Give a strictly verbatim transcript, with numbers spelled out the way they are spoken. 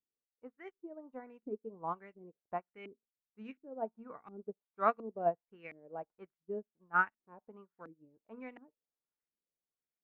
Is this healing journey taking longer than expected? Do you feel like you are on the struggle bus here? Like it's just not happening for you and you're not